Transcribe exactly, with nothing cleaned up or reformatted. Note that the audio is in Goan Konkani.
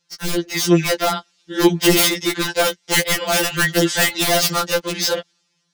दिसून येतात. योग्य शेती करतात, ते एन्व्हायरमेंटल फ्रेंडली असणार त्या परिसर